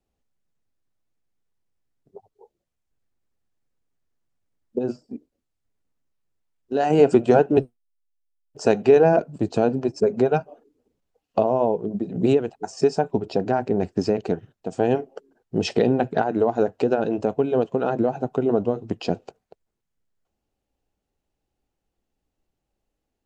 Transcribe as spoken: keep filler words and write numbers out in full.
بس لا، هي فيديوهات متسجلة، فيديوهات متسجلة. اه، ب- هي بتحسسك وبتشجعك انك تذاكر، انت فاهم؟ مش كأنك قاعد لوحدك كده، انت كل ما تكون قاعد لوحدك كل ما دماغك بتشتت.